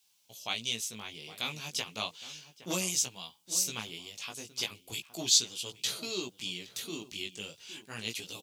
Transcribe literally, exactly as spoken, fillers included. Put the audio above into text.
我怀念司马爷爷。刚刚他讲到为什么司马爷爷他在讲鬼故事的时候特别特别的让人家觉得